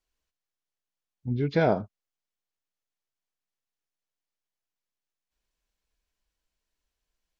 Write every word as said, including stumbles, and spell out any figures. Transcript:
你就这样，